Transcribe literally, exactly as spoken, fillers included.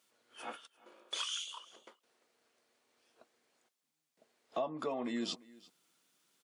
I'm going to use